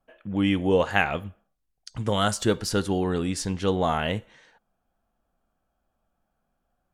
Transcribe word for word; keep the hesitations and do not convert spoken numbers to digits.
we will have. The last two episodes will release in July.